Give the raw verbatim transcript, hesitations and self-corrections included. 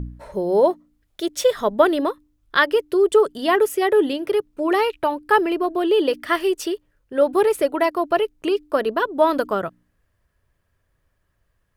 ହୋ, କିଛି ହବନି ମ, ଆଗେ ତୁ ଯୋଉ ଇଆଡୁ ସିଆଡୁ ଲିଙ୍କ୍‌ରେ ପୁଳାଏ ଟଙ୍କା ମିଳିବ ବୋଲି ଲେଖାହେଇଛି, ଲୋଭରେ ସେଗୁଡ଼ାକ ଉପରେ କ୍ଲିକ୍ କରିବା ବନ୍ଦ କର ।